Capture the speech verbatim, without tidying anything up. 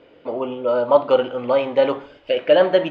والمتجر الاونلاين ده له، فالكلام ده